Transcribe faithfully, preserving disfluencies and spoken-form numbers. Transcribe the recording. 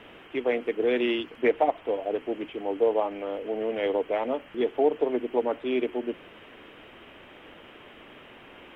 perspectiva integrării de facto a Republicii Moldova în Uniunea Europeană. Eforturile diplomației Republicii